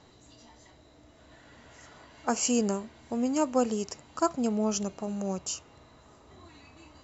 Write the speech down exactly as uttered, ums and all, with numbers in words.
афина у меня болит как мне можно помочь